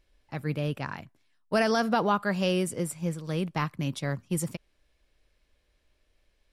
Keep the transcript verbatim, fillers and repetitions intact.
everyday guy. What I love about Walker Hayes is his laid-back nature. He's a